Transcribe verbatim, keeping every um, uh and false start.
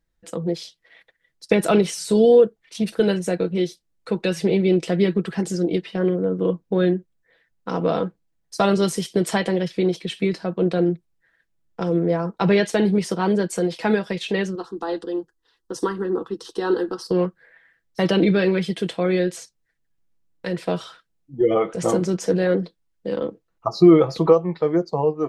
Jetzt auch nicht, ich bin jetzt auch nicht so tief drin, dass ich sage, okay, ich gucke, dass ich mir irgendwie ein Klavier, gut, du kannst dir so ein E-Piano oder so holen. Aber es war dann so, dass ich eine Zeit lang recht wenig gespielt habe und dann, ähm, ja. Aber jetzt, wenn ich mich so ransetze, dann ich kann mir auch recht schnell so Sachen beibringen. Das mache ich manchmal auch richtig gern, einfach so, halt dann über irgendwelche Tutorials einfach Ja, das dann klar. so zu lernen. Ja. Hast du, hast du gerade ein Klavier zu Hause?